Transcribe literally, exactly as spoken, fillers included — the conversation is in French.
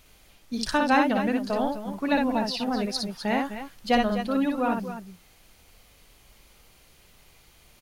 Il travaille en même temps en collaboration avec son frère Gian Antonio Guardi.